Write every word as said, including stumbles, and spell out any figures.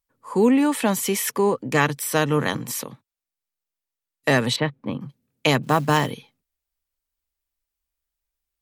Julio Francisco Garza Lorenzo. Översättning Ebba Berg.